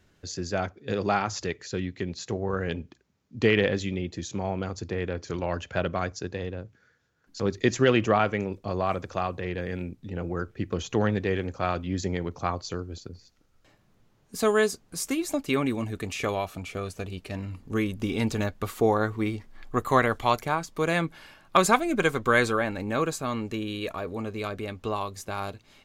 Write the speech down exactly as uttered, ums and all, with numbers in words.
This is elastic, so you can store and data as you need to, small amounts of data to large petabytes of data. So it's it's really driving a lot of the cloud data, and you know where people are storing the data in the cloud, using it with cloud services. So Riz, Steve's not the only one who can show off and shows that he can read the internet before we record our podcast. But um, I was having a bit of a browse around. I noticed on the uh, one of the I B M blogs that